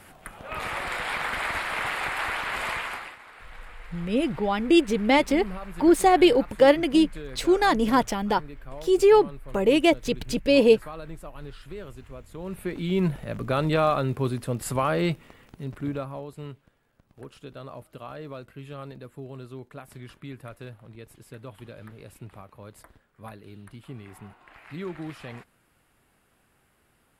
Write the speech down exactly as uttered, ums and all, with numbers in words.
में गुआंढी जिम्मै च कुसै बी उपकरण गी छूह्ना निं हा चांह्दा की जे ओह् बड़े गै चिपचिपे हे। Rutschte dann auf drei, weil Križan in der Vorrunde so klasse gespielt hatte. Und jetzt ist er doch wieder im ersten Parkkreuz, weil eben die Chinesen. Liu Gusheng.